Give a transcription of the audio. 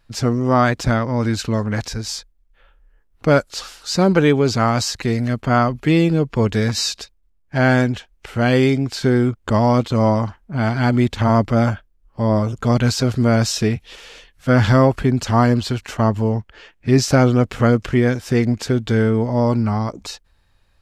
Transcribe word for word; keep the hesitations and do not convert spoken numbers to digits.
to write out all these long letters. But somebody was asking about being a Buddhist and praying to God or uh, Amitabha or the Goddess of Mercy for help in times of trouble. Is that an appropriate thing to do or not?